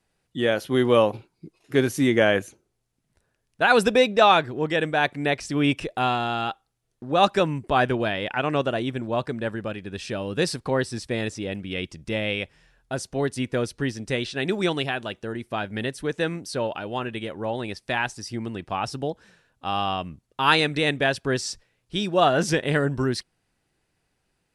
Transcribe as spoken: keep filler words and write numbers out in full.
Yes, we will. Good to see you guys. That was the big dog. We'll get him back next week. Uh, welcome, by the way. I don't know that I even welcomed everybody to the show. This, of course, is Fantasy N B A Today, a Sports Ethos presentation. I knew we only had like thirty-five minutes with him, so I wanted to get rolling as fast as humanly possible. Um, I am Dan Besbris. He was Aaron Bruce.